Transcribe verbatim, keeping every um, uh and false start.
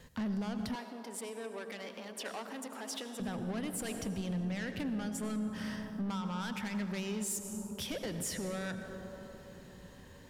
I love talking to Zeba. We're going to answer all kinds of questions about what it's like to be an American Muslim mama trying to raise kids who are